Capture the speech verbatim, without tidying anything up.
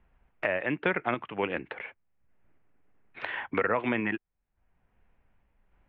آه انتر، انا كنت بقول انتر بالرغم ان